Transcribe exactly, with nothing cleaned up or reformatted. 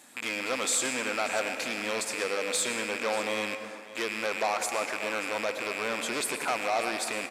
games. I'm assuming they're not having team meals together. I'm assuming they're going in, getting their box lunch or dinner and going back to the room. So just the camaraderie standpoint.